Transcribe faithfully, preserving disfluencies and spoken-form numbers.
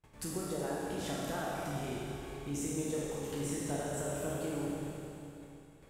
तुमको जलाने की क्षमता रखती है। इसी में जब खुद से तरह सर्फ करके